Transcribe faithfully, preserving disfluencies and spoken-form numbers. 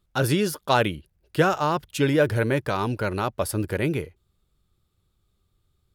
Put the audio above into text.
عزیز قاری، کیا آپ چڑیا گھر میں کام کرنا پسند کریں گے؟